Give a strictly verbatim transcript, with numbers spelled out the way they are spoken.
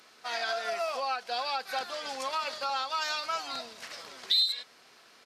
Guarda, guarda, solo uno, guarda, vai, Manu!